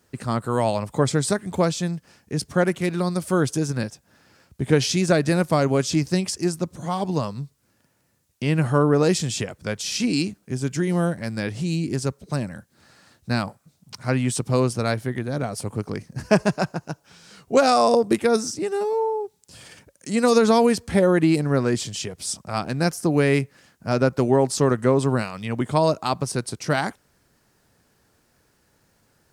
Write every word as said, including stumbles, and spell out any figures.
they conquer all. And of course, her second question is predicated on the first, isn't it? Because she's identified what she thinks is the problem in her relationship, that she is a dreamer and that he is a planner. Now, how do you suppose that I figured that out so quickly? Well, because, you know, you know, there's always parity in relationships. Uh, and that's the way uh, that the world sort of goes around. You know, we call it opposites attract.